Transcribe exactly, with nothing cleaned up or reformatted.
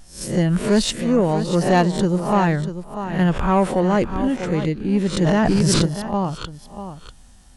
and fresh fuel was added to the fire, and a powerful light penetrated even to that distant spot.